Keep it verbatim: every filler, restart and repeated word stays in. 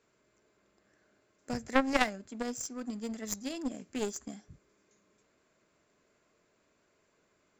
поздравляю у тебя сегодня день рождения песня